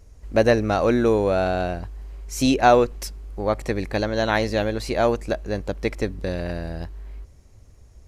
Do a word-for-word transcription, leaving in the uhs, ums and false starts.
بدل ما اقول له سي اوت واكتب الكلام اللي انا عايز يعمله سي اوت، لا ده انت بتكتب